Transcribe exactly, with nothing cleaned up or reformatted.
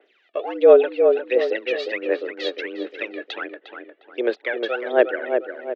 But when you're looking at this interesting little thing in your time, you must go to a library.